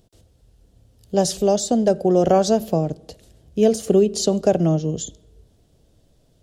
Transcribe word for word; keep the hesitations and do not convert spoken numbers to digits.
Les flors són de color rosa fort i els fruits són carnosos.